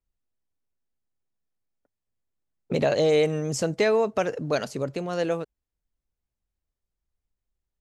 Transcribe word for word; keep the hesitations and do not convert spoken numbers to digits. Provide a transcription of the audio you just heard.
Mira, en Santiago, par- bueno, si partimos de los